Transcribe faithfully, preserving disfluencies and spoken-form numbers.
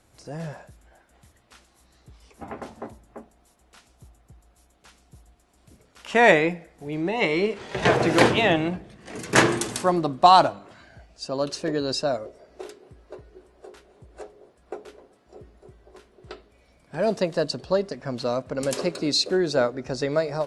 What's that? Okay, we may have to go in from the bottom. So let's figure this out. I don't think that's a plate that comes off, but I'm going to take these screws out because they might help